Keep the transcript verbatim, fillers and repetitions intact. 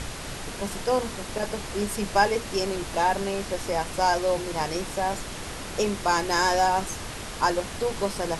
Casi todos nuestros platos principales tienen carne, ya sea asado, milanesas, empanadas, a los tucos, a las